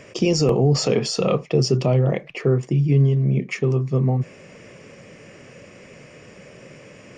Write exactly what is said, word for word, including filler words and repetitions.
Keyser also served as a director of the Union Mutual of Vermont.